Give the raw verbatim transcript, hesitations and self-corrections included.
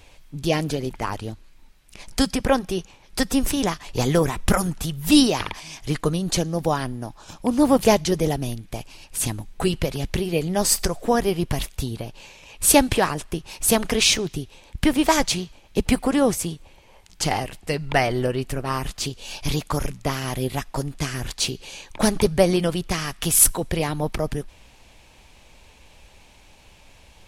di Angelo e Dario. Tutti pronti? Tutti in fila? E allora pronti, via! Ricomincia un nuovo anno, un nuovo viaggio della mente. Siamo qui per riaprire il nostro cuore e ripartire. Siamo più alti, siamo cresciuti, più vivaci e più curiosi. Certo, è bello ritrovarci, ricordare, raccontarci. Quante belle novità che scopriamo proprio